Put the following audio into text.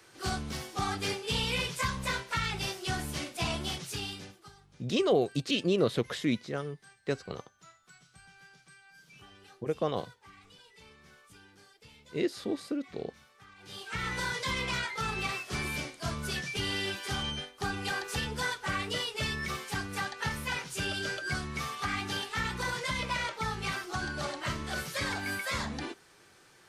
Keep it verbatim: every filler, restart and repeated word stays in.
技能いち、にの触手一覧ってやつかな。これかな。え、そうすると